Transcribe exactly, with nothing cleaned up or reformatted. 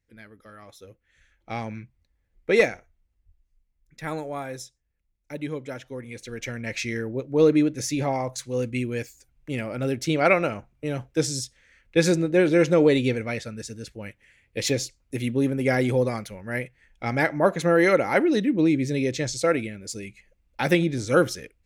in that regard also. Um, but yeah, talent wise, I do hope Josh Gordon gets to return next year. W- will it be with the Seahawks? Will it be with, you know, another team? I don't know. You know, this is, this is, there's, there's no way to give advice on this at this point. It's just, if you believe in the guy, you hold on to him, right? Um, Marcus Mariota, I really do believe he's going to get a chance to start again in this league. I think he deserves it.